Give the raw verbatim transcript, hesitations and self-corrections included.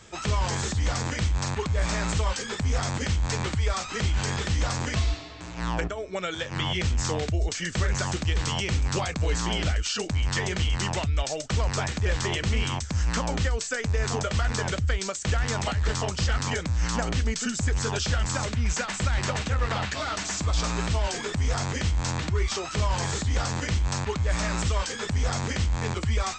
V I P, put your hands up in the V I P, in the V I P, in the V I P. They don't wanna let me in, so I brought a few friends that could get me in. White boys, V-Life, Shorty, J M E, we run the whole club like they're paying me. Couple girls say there's all the man, them the famous guy and microphone champion. Now give me two sips of the sham, Saudis outside, don't care about clamps. Splash up your phone in the V I P, raise your glass in the V I P, put your hands up in the V I P, in the V I